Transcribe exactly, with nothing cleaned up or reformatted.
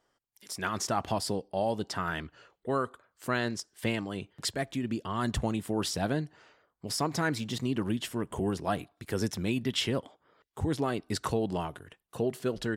It's nonstop hustle all the time. Work, friends, family, expect you to be on twenty-four seven. Well, sometimes you just need to reach for a Coors Light because it's made to chill. Coors Light is cold lagered, cold filtered,